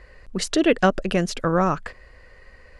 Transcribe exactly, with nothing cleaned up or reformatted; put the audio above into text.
We stood it up against a rock.